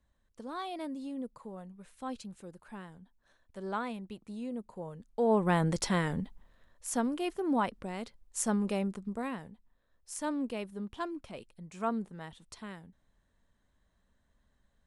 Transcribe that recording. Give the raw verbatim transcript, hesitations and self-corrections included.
The lion and the unicorn were fighting for the crown. The lion beat the unicorn all round the town. Some gave them white bread, some gave them brown. Some gave them plum cake and drummed them out of town.